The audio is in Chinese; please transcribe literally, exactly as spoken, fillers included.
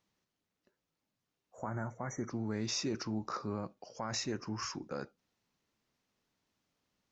华南花蟹蛛为蟹蛛科花蟹蛛属的动物。